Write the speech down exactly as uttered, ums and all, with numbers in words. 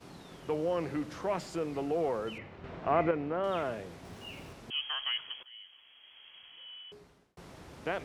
The one who trusts in the Lord, Adonai. That